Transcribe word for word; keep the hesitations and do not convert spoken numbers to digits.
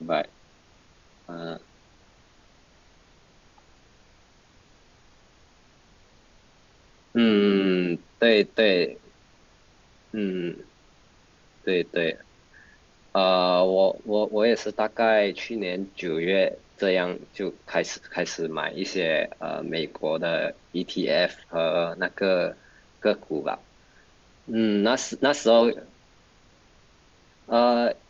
Vậy à,嗯，对对，嗯，对对，呃，我我我也是大概去年九月这样就开始开始买一些呃美国的 E T F 和那个个股吧。嗯，那时那时候呃